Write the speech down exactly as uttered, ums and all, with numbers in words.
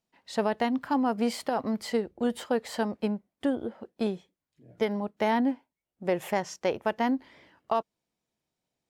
Så hvordan kommer visdommen til udtryk som en dyd i den moderne velfærdsstat? Hvordan op